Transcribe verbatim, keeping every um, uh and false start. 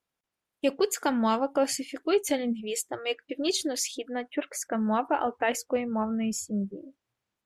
Якутська мова класифікується лінгвістами як північно-східна тюркська мова алтайської мовної сім'ї.